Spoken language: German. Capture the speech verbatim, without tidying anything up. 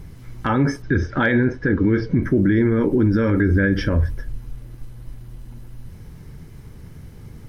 Angst ist eines der größten Probleme unserer Gesellschaft.